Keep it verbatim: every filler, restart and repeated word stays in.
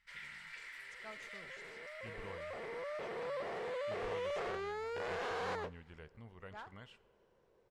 Цікаво, що ще? І броні. І броні стали більше внимання уделять. Ну, раніше, да? знаєш,